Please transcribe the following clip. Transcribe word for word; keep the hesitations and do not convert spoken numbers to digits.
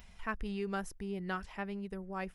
Happy you must be in not having either wife